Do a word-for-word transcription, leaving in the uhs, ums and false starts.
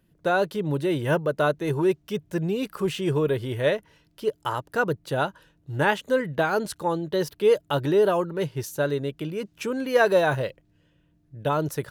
ताकि मुझे यह बताते हुए कितनी खुशी हो रही है कि आपका बच्चा नेशनल डांस कॉन्टेस्ट के अगले राउंड में हिस्सा लेने के लिए चुन लिया गया है। डांस